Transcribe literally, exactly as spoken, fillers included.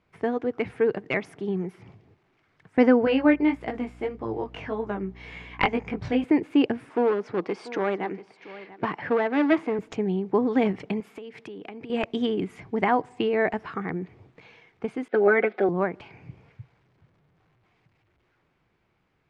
filled with the fruit of their schemes. For the waywardness of the simple will kill them, and the complacency of fools will destroy them. But whoever listens to me will live in safety and be at ease without fear of harm. This is the word of the Lord.